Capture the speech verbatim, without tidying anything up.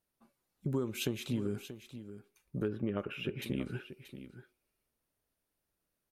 I byłem szczęśliwy, szczęśliwy, bez miary szczęśliwy, szczęśliwy.